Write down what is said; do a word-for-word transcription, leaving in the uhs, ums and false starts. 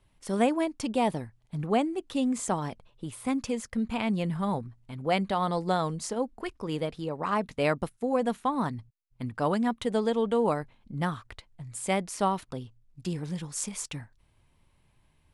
So they went together, and when the king saw it, he sent his companion home, and went on alone so quickly that he arrived there before the fawn, and going up to the little door, knocked and said softly, "Dear little sister."